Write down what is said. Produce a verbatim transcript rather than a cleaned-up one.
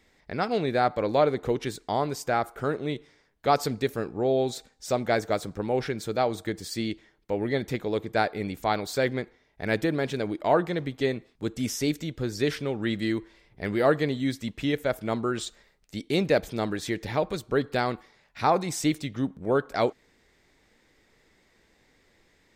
And not only that, but a lot of the coaches on the staff currently got some different roles. Some guys got some promotions, so that was good to see. But we're going to take a look at that in the final segment. And I did mention that we are going to begin with the safety positional review, and we are going to use the P F F numbers, the in-depth numbers here, to help us break down how the safety group worked out.